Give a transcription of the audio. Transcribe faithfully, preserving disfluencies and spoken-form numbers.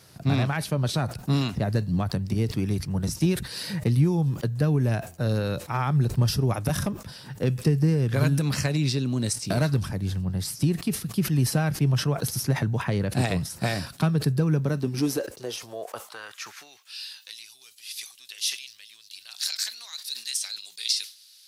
معناها ما عادش فما شاطئ في عدد المعتمديات ولاية المنستير. اليوم الدولة عملت مشروع ضخم ابتدى ردم خليج المنستير ردم خليج المنستير كيف كيف اللي صار في مشروع استصلاح البحيرة في آه تونس. آه. قامت الدولة بردم جزء تنجموا تشوفوه اللي هو في حدود عشرين مليون دينار. خلينا نقعد في الناس على المباشر